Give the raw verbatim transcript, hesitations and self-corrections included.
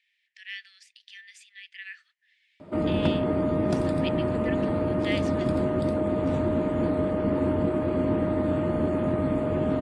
y que aún así no hay trabajo. Eh, me encontraron que Bogotá es una